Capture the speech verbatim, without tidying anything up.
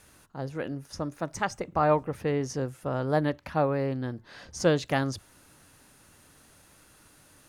Has written some fantastic biographies of uh, Leonard Cohen and Serge Gainsbourg.